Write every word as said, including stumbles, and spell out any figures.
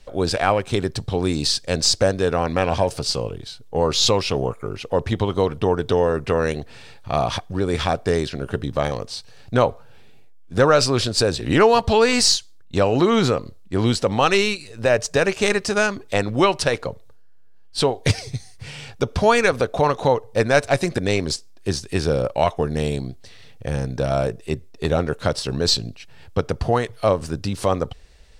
was allocated to police and spend it on mental health facilities or social workers or people to go to door to door during uh, really hot days when there could be violence. No, their resolution says, if you don't want police, you'll lose them. You lose the money that's dedicated to them, and we'll take them. So the point of the quote unquote, and that I think the name is is is a awkward name, and uh, it it undercuts their message. But the point of the defund the